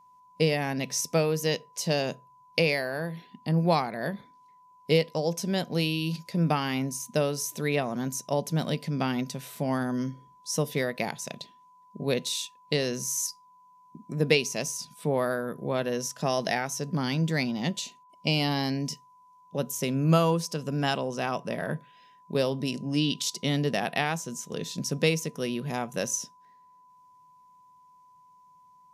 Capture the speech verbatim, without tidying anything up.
and expose it to air and water, it ultimately combines, those three elements ultimately combine to form sulfuric acid, which is the basis for what is called acid mine drainage. And let's say most of the metals out there will be leached into that acid solution. So basically you have this